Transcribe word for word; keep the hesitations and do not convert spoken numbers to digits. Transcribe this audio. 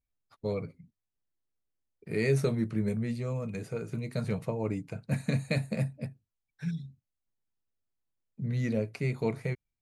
Jorge. Eso, mi primer millón, esa, esa es mi canción favorita. Mira que Jorge